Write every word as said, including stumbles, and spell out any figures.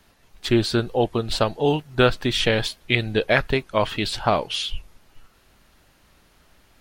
Jason opens some old dusty chests in the attic of his house.